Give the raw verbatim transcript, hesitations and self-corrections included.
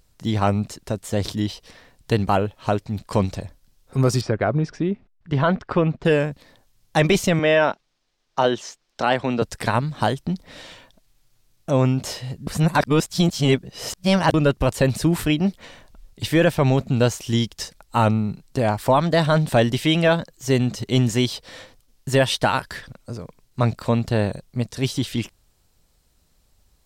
die Hand tatsächlich den Ball halten konnte. Und was war das Ergebnis gewesen? Die Hand konnte ein bisschen mehr als dreihundert Gramm halten. Und Agustin ist hundert Prozent zufrieden. Ich würde vermuten, das liegt an der Form der Hand, weil die Finger sind in sich sehr stark. Also man konnte mit richtig viel